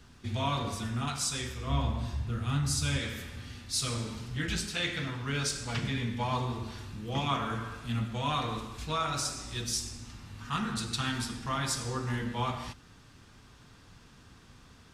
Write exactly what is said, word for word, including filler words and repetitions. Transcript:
Bottles, they're not safe at all. They're unsafe. So you're just taking a risk by getting bottled water in a bottle. Plus, it's hundreds of times the price of ordinary bottle.